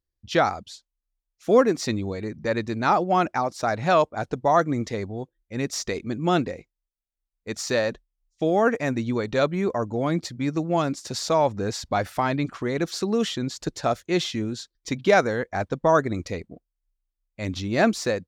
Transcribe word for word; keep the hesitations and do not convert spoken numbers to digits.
jobs. Ford insinuated that it did not want outside help at the bargaining table in its statement Monday. It said, Ford and the U A W are going to be the ones to solve this by finding creative solutions to tough issues together at the bargaining table. And G M said